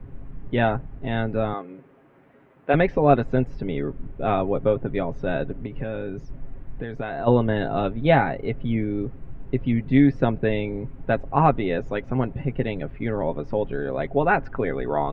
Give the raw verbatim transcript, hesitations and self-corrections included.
Yeah, and um, that makes a lot of sense to me, uh, what both of y'all said, because there's that element of, yeah, if you if you do something that's obvious, like someone picketing a funeral of a soldier, you're like, well, that's clearly wrong.